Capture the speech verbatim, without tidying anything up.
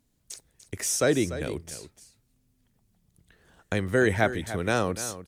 exciting, exciting note, note, I am very, very happy, happy to announce, to announce